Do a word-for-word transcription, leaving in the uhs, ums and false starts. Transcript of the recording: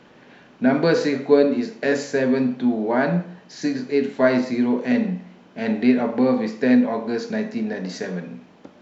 Number sequence is S seven two one six eight five Zero N and Date of birth is ten August nineteen ninety seven.